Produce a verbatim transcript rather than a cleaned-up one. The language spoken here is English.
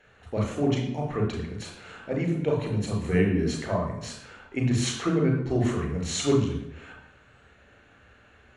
by forging opera tickets and even documents of various kinds, indiscriminate pilfering and swindling,